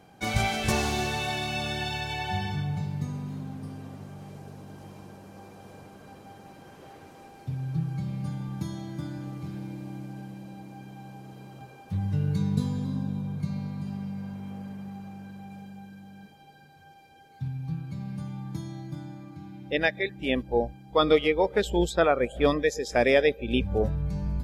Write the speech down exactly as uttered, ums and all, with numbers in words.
En aquel tiempo, cuando llegó Jesús a la región de Cesarea de Filipo,